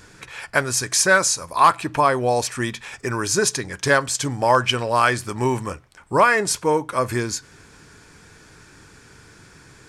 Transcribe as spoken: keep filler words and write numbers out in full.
and the success of Occupy Wall Street in resisting attempts to marginalize the movement. Ryan spoke of his